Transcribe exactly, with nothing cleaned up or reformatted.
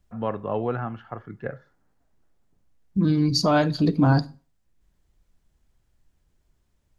برضه أولها مش حرف الكاف. امم ثواني خليك معايا.